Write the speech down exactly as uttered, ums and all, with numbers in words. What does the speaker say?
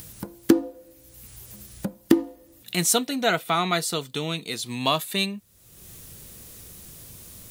And something that I found myself doing is muffing